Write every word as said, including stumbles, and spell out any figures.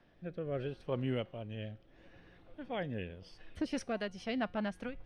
Towarzystwo miłe panie. Fajnie jest. Co się składa dzisiaj na pana strój?